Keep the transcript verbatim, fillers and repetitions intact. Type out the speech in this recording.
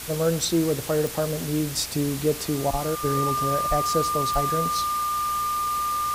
an emergency where the fire department needs to get to water, they're able to access those hydrants.